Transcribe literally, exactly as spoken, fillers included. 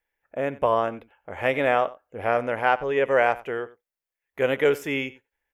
and Bond are hanging out. They're having their happily ever after. Gonna go see